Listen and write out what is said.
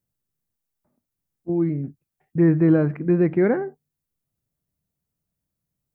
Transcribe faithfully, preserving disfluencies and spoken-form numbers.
Uy, ¿desde las, desde qué hora?